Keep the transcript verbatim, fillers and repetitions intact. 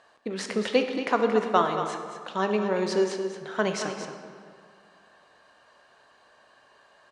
It was completely covered with vines, climbing roses and honeysuckle.